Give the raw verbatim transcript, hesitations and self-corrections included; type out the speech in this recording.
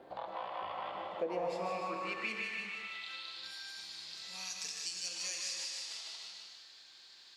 Tadi Hasma ikut T V. Wah, tertinggal guys.